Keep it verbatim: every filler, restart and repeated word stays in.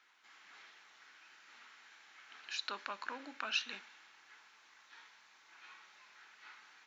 что по кругу пошли